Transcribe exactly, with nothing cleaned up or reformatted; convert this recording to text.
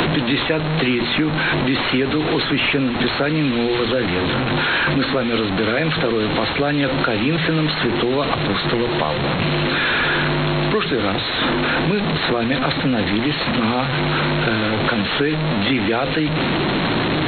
пятьдесят третью беседу о священном писании Нового Завета. Мы с вами разбираем второе послание к Коринфянам святого апостола Павла. В прошлый раз мы с вами остановились на э, конце девятой